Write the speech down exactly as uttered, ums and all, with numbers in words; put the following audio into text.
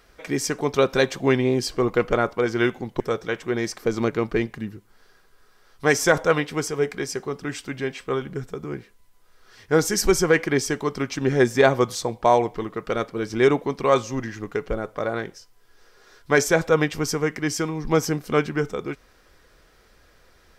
Crescer contra o Atlético Goianiense pelo Campeonato Brasileiro, com todo o Atlético Goianiense que faz uma campanha incrível. Mas certamente você vai crescer contra o Estudiantes pela Libertadores. Eu não sei se você vai crescer contra o time reserva do São Paulo pelo Campeonato Brasileiro ou contra o Azures no Campeonato Paranaense. Mas certamente você vai crescer numa semifinal de Libertadores.